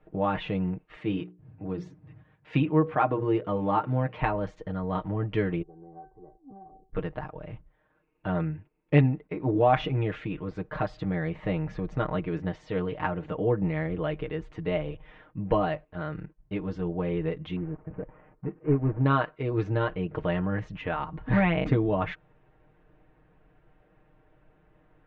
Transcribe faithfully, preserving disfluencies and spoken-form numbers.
washing feet was, feet were probably a lot more calloused and a lot more dirty than they are today. Put it that way. Um, and washing your feet was a customary thing, so it's not like it was necessarily out of the ordinary like it is today, but um, it was a way that Jesus, it was not, it was not a glamorous job right. to wash